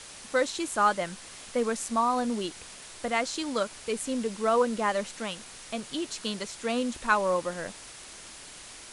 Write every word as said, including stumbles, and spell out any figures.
First she saw them. They were small and weak, but as she looked they seemed to grow and gather strength, and each gained a strange power over her.